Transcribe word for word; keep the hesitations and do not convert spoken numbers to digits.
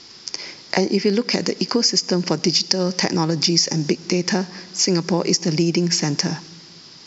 And if you look at the ecosystem for digital technologies and big data, Singapore is the leading center.